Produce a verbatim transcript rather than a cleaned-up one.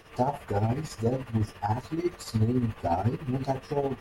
Tough Guys, that was actually its main guy, not actual